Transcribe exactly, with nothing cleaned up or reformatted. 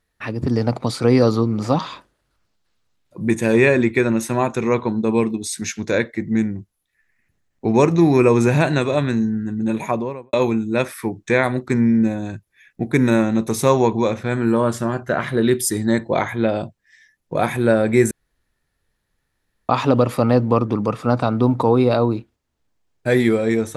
الحاجات اللي هناك مصرية أظن، صح؟ بيتهيألي كده، انا سمعت الرقم ده برضو بس مش متأكد منه. وبرضو لو زهقنا بقى من من الحضارة بقى واللف وبتاع، ممكن ممكن نتسوق بقى، فاهم؟ اللي هو سمعت احلى لبس هناك واحلى واحلى جزم. أحلى برفانات برضو، البرفانات عندهم قوية قوي. ايوه ايوه،